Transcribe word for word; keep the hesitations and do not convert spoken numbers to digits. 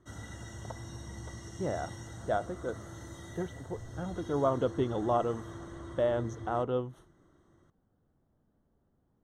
Yeah, yeah, I think that there's, I don't think there wound up being a lot of bands out of